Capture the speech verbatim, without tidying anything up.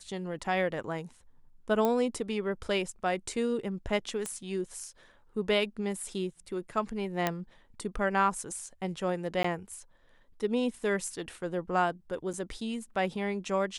Sebastian retired at length, but only to be replaced by two impetuous youths who begged Miss Heath to accompany them to Parnassus and join the dance. Demi thirsted for their blood, but was appeased by hearing George